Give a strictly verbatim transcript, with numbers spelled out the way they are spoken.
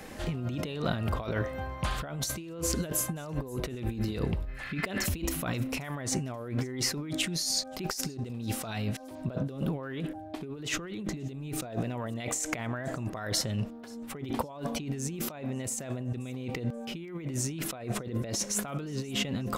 in detail and color. From stills, let's now go to the video. We can't fit five cameras in our gear, so we choose to exclude the Mi five. But don't worry, we will surely include the Mi five in our next camera comparison. For the quality, the Z five and S seven dominated, here with the Z five for the best stabilization and